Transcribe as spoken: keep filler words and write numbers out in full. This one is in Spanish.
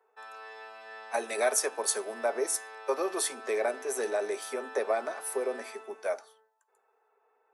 Al negarse por segunda vez, todos los integrantes de la legión tebana fueron ejecutados.